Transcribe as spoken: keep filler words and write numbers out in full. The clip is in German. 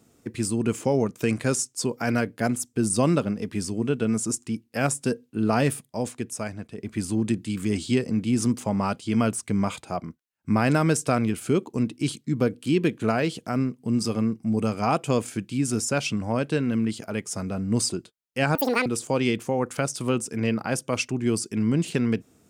Episode Forward Thinkers zu einer ganz besonderen Episode, denn es ist die erste live aufgezeichnete Episode, die wir hier in diesem Format jemals gemacht haben. Mein Name ist Daniel Fürk und ich übergebe gleich an unseren Moderator für diese Session heute, nämlich Alexander Nusselt. Er hat des achtundvierzig Forward Festivals in den Eisbach Studios in München mit